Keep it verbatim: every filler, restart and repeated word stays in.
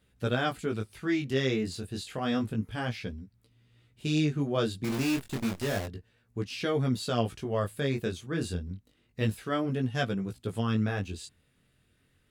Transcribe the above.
that after the three days of his triumphant passion, he who was believed to be dead would show himself to our faith as risen, enthroned in heaven with divine majesty.